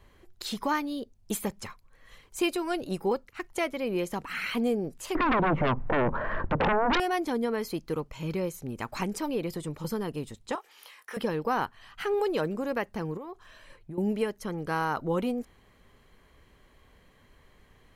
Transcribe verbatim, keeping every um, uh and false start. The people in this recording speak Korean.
기관이 있었죠. 세종은 이곳 학자들을 위해서 많은 책을 내려주었고 또 공부에만 전념할 수 있도록 배려했습니다. 관청의 일에서 좀 벗어나게 해줬죠. 그 결과 학문 연구를 바탕으로 용비어천과 월인